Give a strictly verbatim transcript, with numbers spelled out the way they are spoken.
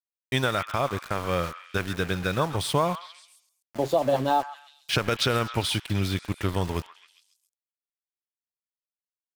Une halakha avec Rav David Abendanan. Bonsoir. Bonsoir Bernard. Shabbat Shalom pour ceux qui nous écoutent le vendredi.